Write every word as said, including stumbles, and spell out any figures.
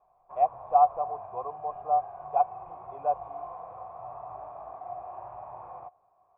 এক চা চামচ গরম মশলা, চারটি এলাচি,